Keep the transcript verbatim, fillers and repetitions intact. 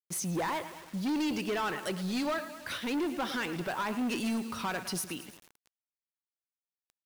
yet, you need to get on it. Like, you are kind of behind, but I can get you caught up to speed.